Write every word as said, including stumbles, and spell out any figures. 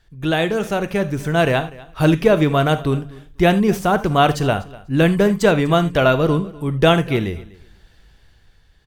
ग्लायडरसारख्या दिसणाऱ्या हलक्या विमानातून त्यांनी सात मार्चला लंडनच्या विमानतळावरून उड्डाण केले.